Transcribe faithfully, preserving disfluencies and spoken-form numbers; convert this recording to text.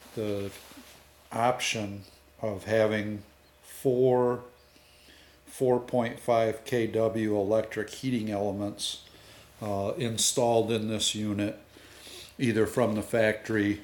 the option of having four four point five K W electric heating elements uh, installed in this unit, either from the factory